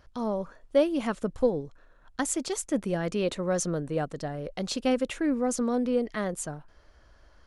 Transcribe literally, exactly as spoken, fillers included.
Oh, there you have the pull. I suggested the idea to Rosamond the other day, and she gave a true Rosamondian answer.